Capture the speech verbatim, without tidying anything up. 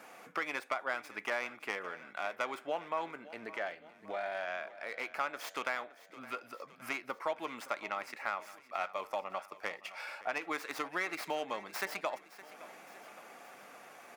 Bringing us back round to the game, Kieran, uh, there was one moment in the game where it kind of stood out, the the, the problems that United have, uh, both on and off the pitch. And it was it's a really small moment. City got off...